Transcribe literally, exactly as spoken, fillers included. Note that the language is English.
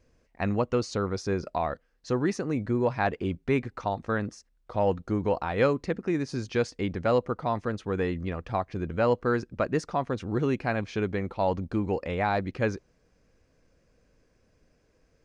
and what those services are. So recently, Google had a big conference called Google I O. Typically, this is just a developer conference where they, you know, talk to the developers, but this conference really kind of should have been called Google A I because